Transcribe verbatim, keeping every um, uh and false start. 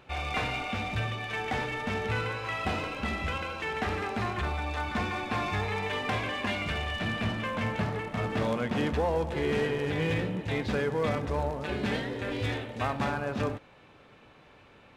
Keep walking, can't say where I'm going. My mind is a